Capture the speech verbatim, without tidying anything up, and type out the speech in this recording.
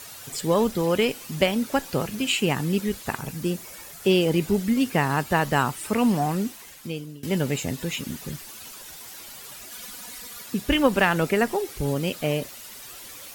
il suo autore ben quattordici anni più tardi e ripubblicata da Fromont nel millenovecentocinque. Il primo brano che la compone è